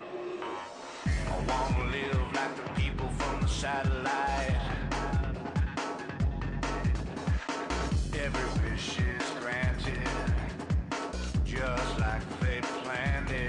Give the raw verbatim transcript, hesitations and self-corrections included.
I wanna live like the people from the satellite. Every wish is granted, just like fate planned it.